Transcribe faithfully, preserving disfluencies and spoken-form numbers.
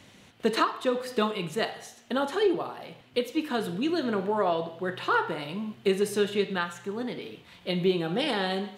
The top jokes don't exist, and I'll tell you why. It's because we live in a world where topping is associated with masculinity, and being a man